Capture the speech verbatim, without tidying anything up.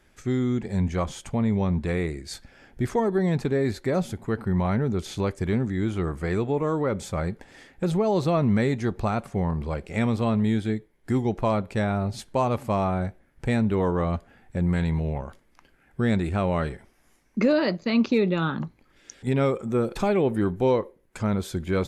Food in just twenty-one days. Before I bring in today's guest, a quick reminder that selected interviews are available at our website, as well as on major platforms like Amazon Music, Google Podcasts, Spotify, Pandora, and many more. Randy, how are you? Good. Thank you, Don. You know, the title of your book kind of suggests